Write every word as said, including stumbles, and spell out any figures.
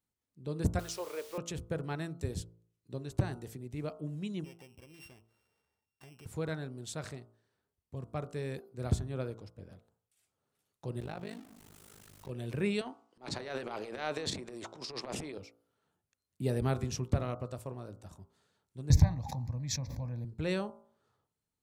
¿Dónde están esos reproches permanentes? ¿Dónde está, en definitiva, un mínimo compromiso, aunque fuera en el mensaje por parte de la señora de Cospedal? Con el AVE, con el río, más allá de vaguedades y de discursos vacíos, y además de insultar a la plataforma del Tajo. ¿Dónde están los compromisos por el empleo,